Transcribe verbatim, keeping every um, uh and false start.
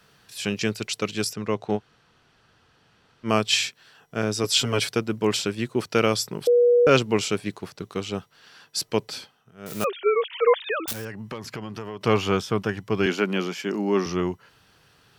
w tysiąc dziewięćset czterdziestym roku mać, e, zatrzymać wtedy bolszewików, teraz no, też bolszewików, tylko że spod... E, na... A jakby pan skomentował to, że są takie podejrzenia, że się ułożył